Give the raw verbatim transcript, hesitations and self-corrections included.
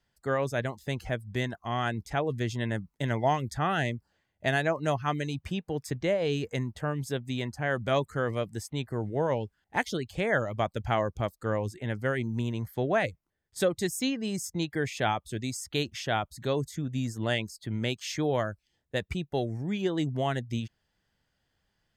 girls I don't think have been on television in a in a long time. And I don't know how many people today, in terms of the entire bell curve of the sneaker world, actually care about the Powerpuff Girls in a very meaningful way. So to see these sneaker shops or these skate shops go to these lengths to make sure that people really wanted these,